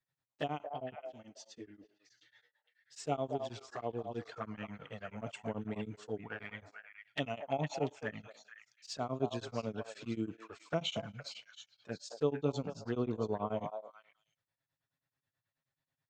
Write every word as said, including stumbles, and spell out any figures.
That all points to salvage is probably coming in a much more meaningful way. And I also think salvage is one of the few professions that still doesn't really rely